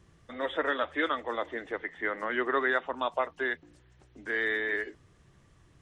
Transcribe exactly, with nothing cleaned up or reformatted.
no se relacionan con la ciencia ficción, ¿no? Yo creo que ya forma parte de,